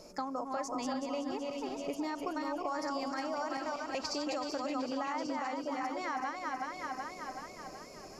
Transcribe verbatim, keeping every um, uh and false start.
Discount offers नहीं मिलेंगे। इसमें आपको नो कॉस्ट ई एम आई और एक्सचेंज ऑफर भी मिल रहा है मोबाइल के लिए।